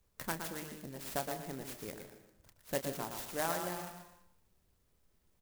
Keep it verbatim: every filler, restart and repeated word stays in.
countries in the southern hemisphere, such as Australia,